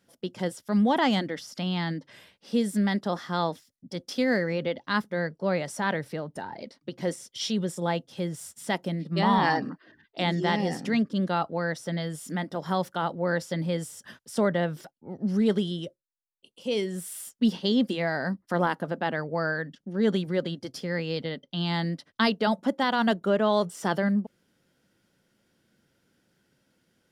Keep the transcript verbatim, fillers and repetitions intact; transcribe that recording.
because from what I understand, his mental health deteriorated after Gloria Satterfield died because she was like his second Yeah. mom, and that his Yeah. drinking got worse and his mental health got worse and his sort of really his behavior, for lack of a better word, really, really deteriorated. And I don't put that on a good old Southern